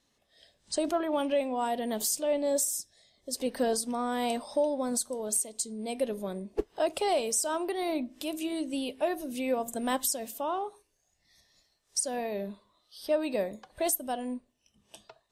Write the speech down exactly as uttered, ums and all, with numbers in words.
So you're probably wondering why I don't have slowness. It's because my Hall one score was set to negative one. Okay, so I'm going to give you the overview of the map so far. So here we go. Press the button.